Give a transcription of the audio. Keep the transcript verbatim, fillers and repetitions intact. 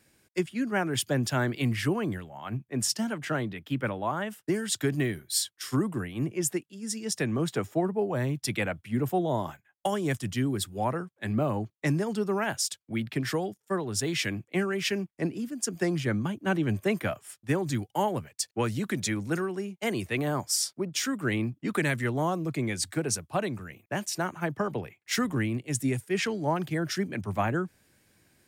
If you'd rather spend time enjoying your lawn instead of trying to keep it alive, there's good news. TruGreen is the easiest and most affordable way to get a beautiful lawn. All you have to do is water and mow, and they'll do the rest. Weed control, fertilization, aeration, and even some things you might not even think of. They'll do all of it, while you can do literally anything else. With TruGreen, you can have your lawn looking as good as a putting green. That's not hyperbole. TruGreen is the official lawn care treatment provider